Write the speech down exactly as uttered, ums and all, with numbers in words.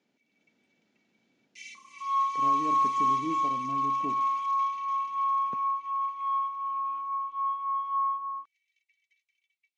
Проверка телевизора на ютуб.